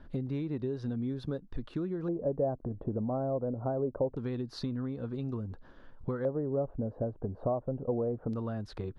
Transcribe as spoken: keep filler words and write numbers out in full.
Indeed, it is an amusement peculiarly adapted to the mild and highly cultivated scenery of England, where every roughness has been softened away from the landscape,